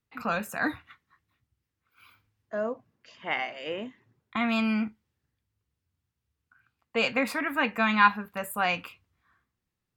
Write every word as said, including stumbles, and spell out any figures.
closer. Okay. I mean, they, they're sort of, like, going off of this, like,